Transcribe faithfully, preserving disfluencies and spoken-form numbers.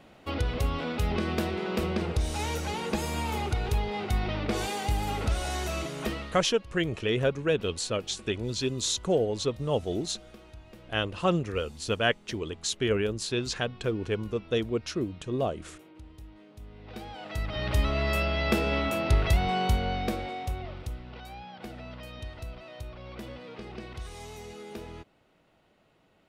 Cushat Prinkly had read of such things in scores of novels, and hundreds of actual experiences had told him that they were true to life.